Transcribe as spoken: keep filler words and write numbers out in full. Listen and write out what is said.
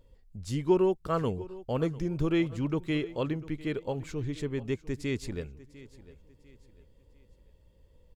Jigoro কানো অনেক দিন ধরেই জুডোকে অলিম্পিকের অংশ হিসেবে দেখতে চেয়েছিলেন।